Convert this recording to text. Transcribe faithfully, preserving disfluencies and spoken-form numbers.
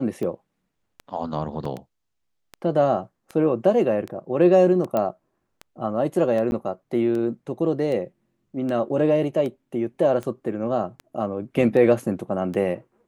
んですよ。ああ、なるほど。ただ、それを誰がやるか、俺がやるのか、あの、あいつらがやるのかっていうところで、みんな俺がやりたいって言って争ってるのが、あの、源平合戦とかなんで、